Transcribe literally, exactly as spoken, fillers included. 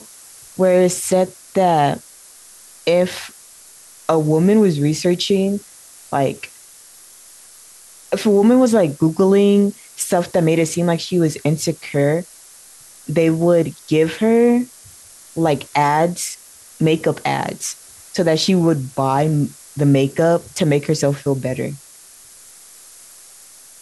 where it said that if a woman was researching, like, if a woman was like Googling stuff that made it seem like she was insecure, they would give her like ads, makeup ads, so that she would buy the makeup to make herself feel better.